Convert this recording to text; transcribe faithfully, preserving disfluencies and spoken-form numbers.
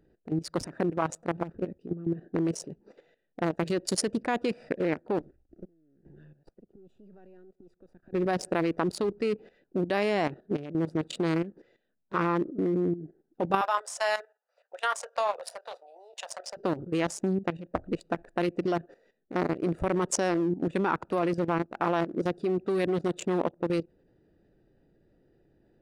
nízkosacharinová strava, jaký máme na mysli. Takže co se týká těch jako striktnějších variant nízkosacharidové stravy, tam jsou ty údaje nejednoznačné a mm, obávám se, možná se to, se to změní, časem se to vyjasní, takže pak, když tak tady tyhle eh, informace můžeme aktualizovat, ale zatím tu jednoznačnou odpověď